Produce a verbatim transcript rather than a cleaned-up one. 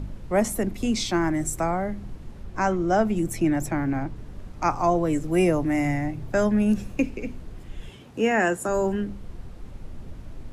Rest in peace, shining star. I love you, Tina Turner. I always will, man. Feel me? Yeah, so